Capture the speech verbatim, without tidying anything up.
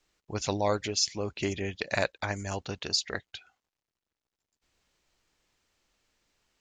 with the largest located at Imelda District.